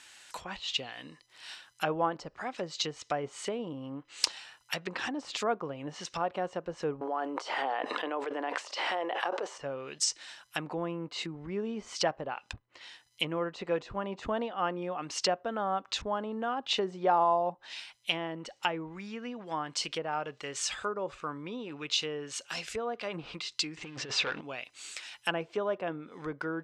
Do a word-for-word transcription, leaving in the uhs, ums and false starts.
question. I want to preface just by saying I've been kind of struggling. This is podcast episode one ten, and over the next ten episodes, I'm going to really step it up. In order to go twenty twenty on you, I'm stepping up twenty notches, y'all. And I really want to get out of this hurdle for me, which is I feel like I need to do things a certain way. And I feel like I'm regurgitating